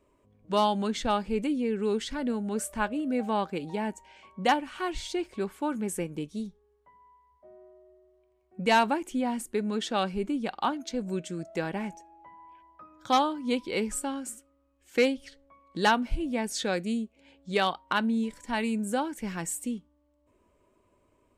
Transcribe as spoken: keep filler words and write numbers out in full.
با مشاهده روشن و مستقیم واقعیت در هر شکل و فرم زندگی. دعوتی است به مشاهده آنچه وجود دارد، خواه یک احساس، فکر، لمحه‌ای از شادی یا عمیق‌ترین ذات هستی.